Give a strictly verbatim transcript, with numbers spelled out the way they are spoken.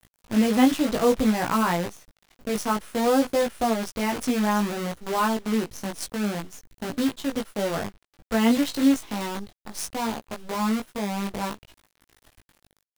When they ventured to open their eyes, they saw four of their foes dancing around them with wild leaps and screams, and each of the four brandished in his hand a staff of long flowing black